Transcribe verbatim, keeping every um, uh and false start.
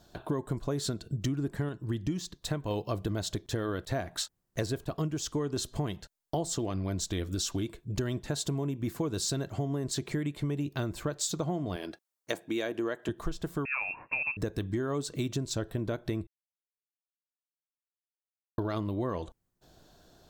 grow complacent due to the current reduced tempo of domestic terror attacks. As if to underscore this point, also on Wednesday of this week, during testimony before the Senate Homeland Security Committee on threats to the homeland, F B I Director Christopher that the Bureau's agents are conducting around the world.